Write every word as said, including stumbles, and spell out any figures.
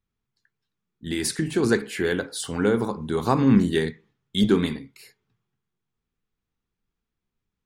Les sculptures actuelles sont l'œuvre de Ramon Millet, I Domènech.